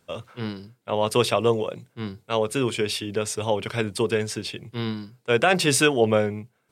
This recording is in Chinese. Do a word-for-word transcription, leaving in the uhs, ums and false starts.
嗯，然后我要做小论文，嗯，然后我自主学习的时候我就开始做这件事情，嗯，对。但其实我们